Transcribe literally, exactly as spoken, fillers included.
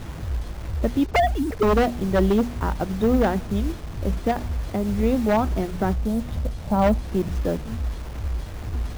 The people included in the list are Abdul Rahim, Ishak, Andrew Wong and Francis Charles Gibson.